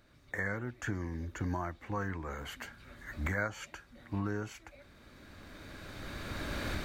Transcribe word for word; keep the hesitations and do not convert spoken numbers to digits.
Add a tune to my playlist. Guest list.